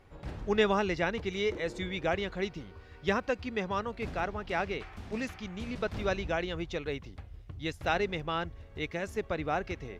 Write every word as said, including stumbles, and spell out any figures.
उन्हें वहां ले जाने के लिए एसयूवी गाड़ियां खड़ी थीं। यहां तक कि मेहमानों के कारवां के आगे पुलिस की नीली बत्ती वाली गाड़ियां भी चल रही थी। ये सारे मेहमान एक ऐसे परिवार के थे